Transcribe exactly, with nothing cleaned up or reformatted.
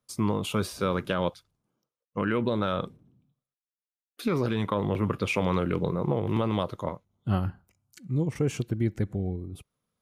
ну, щось таке от улюблене. Я взагалі ніколи не можу вибрати, що в мене улюблене. Ну, в мене нема такого. А, ну, щось, що тобі, типу,